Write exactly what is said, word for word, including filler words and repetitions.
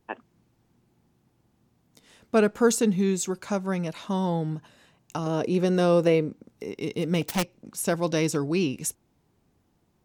But a person who's recovering at home, uh, even though they it, it may take several days or weeks,